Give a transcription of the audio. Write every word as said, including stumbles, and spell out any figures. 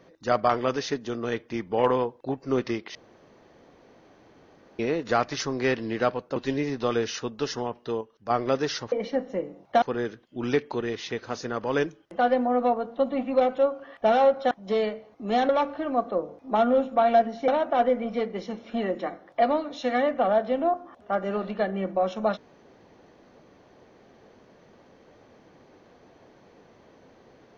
যা বাংলাদেশের জন্য একটি বড় কূটনৈতিক। জাতিসংঘের নিরাপত্তা প্রতিনিধি দলের সদ্য সমাপ্ত বাংলাদেশ সফরের উল্লেখ করে শেখ হাসিনা বলেন, তাদের মনোভাব অত্যন্ত ইতিবাচক। তারাও চান যে মেয়ার লক্ষের মতো মানুষ বাংলাদেশে তাদের নিজের দেশে ফিরে যাক এবং সেখানে তারা যেন তাদের অধিকার নিয়ে বসবাস।